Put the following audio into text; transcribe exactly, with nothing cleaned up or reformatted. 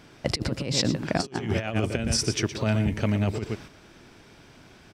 a duplication. So do you have events that you're planning and coming up with